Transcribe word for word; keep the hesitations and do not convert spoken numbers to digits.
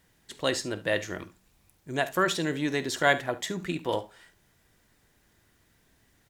takes place in the bedroom. In that first interview, they described how two people